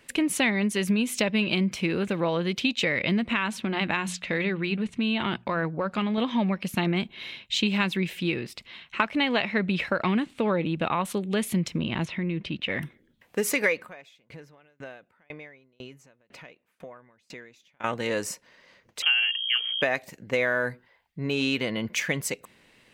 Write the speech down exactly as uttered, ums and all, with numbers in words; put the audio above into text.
concerns is me stepping into the role of the teacher. In the past, when I've asked her to read with me on, or work on a little homework assignment, she has refused. How can I let her be her own authority, but also listen to me as her new teacher? This is a great question, because one of the primary needs of a type four more serious child is to respect their need and intrinsic